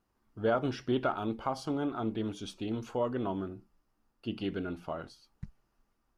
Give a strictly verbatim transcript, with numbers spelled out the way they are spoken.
Werden später Anpassungen an dem System vorgenommen, ggf.